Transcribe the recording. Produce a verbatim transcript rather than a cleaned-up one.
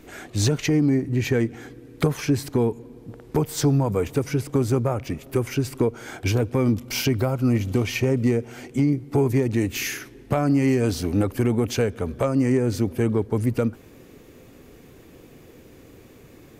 Zechciejmy dzisiaj to wszystko podsumować, to wszystko zobaczyć, to wszystko, że tak powiem, przygarnąć do siebie i powiedzieć: Panie Jezu, na którego czekam, Panie Jezu, którego powitam.